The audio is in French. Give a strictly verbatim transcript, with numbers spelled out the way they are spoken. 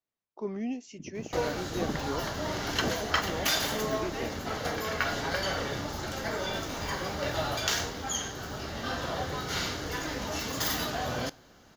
Commune située sur la rivière Viosque, à confluence du Vézère.